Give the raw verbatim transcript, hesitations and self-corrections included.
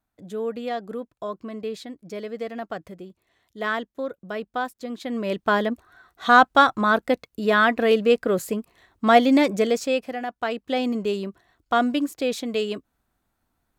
Jodiya group augmentation ജലവിതരണ പദ്ധതി, Lalpur bypass junction മേൽപ്പാലം, Hapa market yard railway crossing, മലിനജലശേഖരണ pipe ലൈനിന്റെയും pumping സ്റ്റേഷന്റെയും